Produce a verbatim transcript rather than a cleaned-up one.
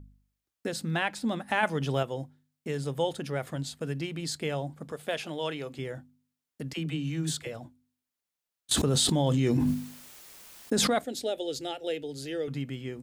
This maximum average level is the voltage reference for the dB scale for professional audio gear, the D B U scale. It's with a small u. This reference level is not labeled zero D B U.